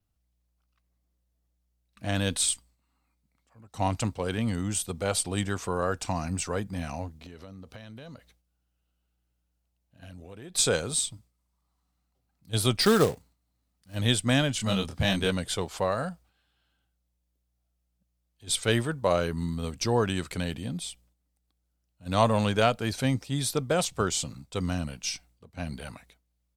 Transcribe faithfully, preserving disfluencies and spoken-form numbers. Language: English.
And it's sort of contemplating who's the best leader for our times right now, given the pandemic. And what it says is that Trudeau and his management of the pandemic so far is favored by the majority of Canadians. And not only that, they think he's the best person to manage the pandemic.